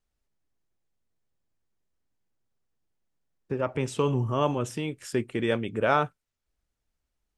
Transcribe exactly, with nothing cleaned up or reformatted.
Você já pensou no ramo assim que você queria migrar?